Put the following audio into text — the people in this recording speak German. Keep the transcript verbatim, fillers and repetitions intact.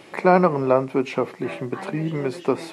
kleineren landwirtschaftlichen Betrieben ist das